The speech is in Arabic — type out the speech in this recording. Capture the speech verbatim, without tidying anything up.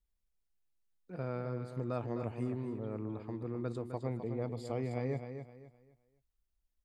آه بسم الله الرحمن الرحيم. آه، الحمد لله الذي وفقني للإجابة الصحيحة هي